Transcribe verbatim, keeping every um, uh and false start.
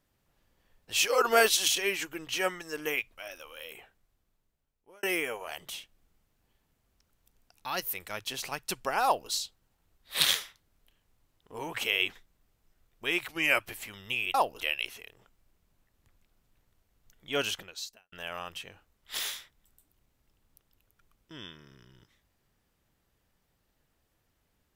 The Swordmaster says you can jump in the lake, by the way. What do you want? I think I'd just like to browse. Okay. Wake me up if you need anything. You're just gonna stand there, aren't you? Hmm.